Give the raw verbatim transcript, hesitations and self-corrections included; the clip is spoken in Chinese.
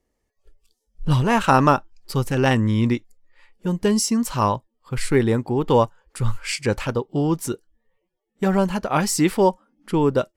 老癞蛤蟆坐在烂泥里，用灯芯草和睡莲骨朵装饰着他的屋子，要让他的儿媳妇住得